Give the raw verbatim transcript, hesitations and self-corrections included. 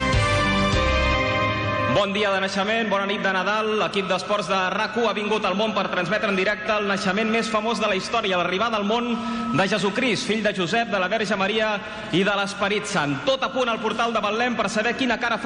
Bon dia de naixement, bona nit de Nadal. L'equip d'esports de RAC u ha vingut al món per transmetre en directe el naixement més famós de la història, l'arribada al món de Jesucrist, fill de Josep, de la Verge Maria i de l'Esperit Sant. Tot a punt al portal de Betlem per saber quina cara fa